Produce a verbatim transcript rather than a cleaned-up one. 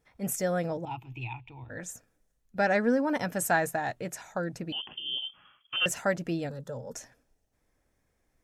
instilling a love of the outdoors. But I really want to emphasize that it's hard to be it's hard to be a young adult.